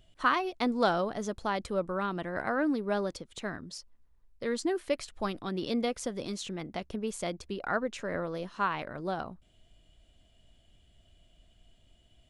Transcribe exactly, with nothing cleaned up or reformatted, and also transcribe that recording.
High and low, as applied to a barometer, are only relative terms. There is no fixed point on the index of the instrument that can be said to be arbitrarily high or low.